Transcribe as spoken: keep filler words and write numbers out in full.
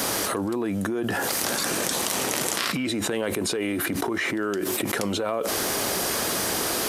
a really good, easy thing I can say. If you push here, it, it comes out.